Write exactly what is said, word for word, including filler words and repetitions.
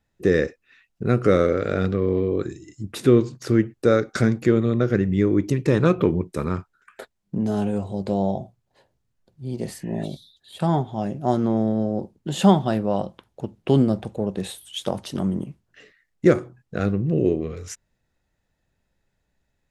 で、なんか、あの、一度そういった環境の中に身を置いてみたいなと思ったな。なるほど。いいですね。上海、あのー上海はこどんなところでしたちなみに？いや、あの、もう